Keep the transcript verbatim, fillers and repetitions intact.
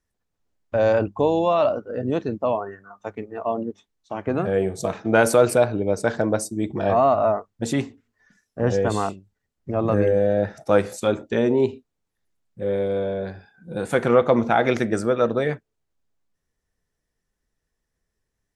آه القوة نيوتن طبعا، يعني أنا فاكر إن هي اه نيوتن صح كده؟ ايوه صح، ده سؤال سهل بسخن بس بيك معاك. اه اه. ماشي. قشطة يا معلم. ماشي. يلا بينا. آه طيب سؤال تاني. آه فاكر الرقم بتاع عجلة الجاذبية الأرضية؟